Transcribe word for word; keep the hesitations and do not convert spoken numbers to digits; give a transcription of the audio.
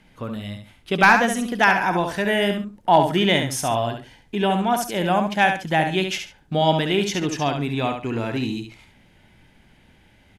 کنه که بعد از اینکه در اواخر آوریل امسال ایلان ماسک اعلام کرد که در یک معامله چهل و چهار میلیارد دلاری